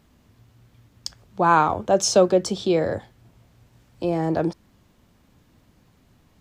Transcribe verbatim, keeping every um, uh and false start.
Wow, that's so good to hear. And I'm